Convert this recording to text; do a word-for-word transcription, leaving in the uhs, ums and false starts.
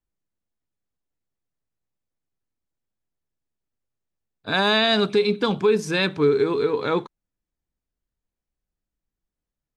É, não tem. Então, pois é, pô, eu, eu, é o